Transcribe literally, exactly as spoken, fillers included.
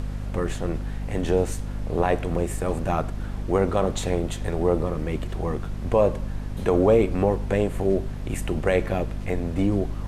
person and just lie to myself that we're gonna change and we're gonna make it work. But the way more painful is to break up and deal